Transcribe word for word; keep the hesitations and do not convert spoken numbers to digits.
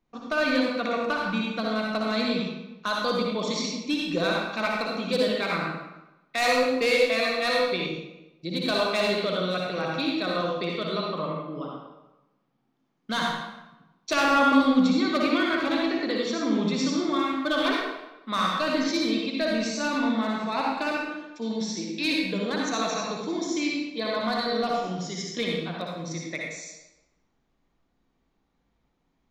serta yang terletak di tengah-tengah ini atau di posisi tiga, karakter tiga dari kanan. L P L L P. Jadi kalau L itu adalah laki-laki, kalau P itu adalah perempuan. Nah, cara mengujinya bagaimana? Karena kita tidak bisa menguji semua, benar kan? Maka di sini kita bisa memanfaatkan fungsi if dengan salah satu fungsi yang namanya adalah fungsi string atau fungsi teks.